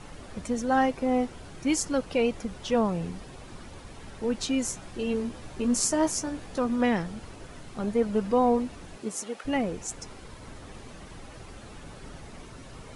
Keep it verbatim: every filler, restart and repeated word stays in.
It is like a dislocated joint, which is in incessant torment until the bone is replaced.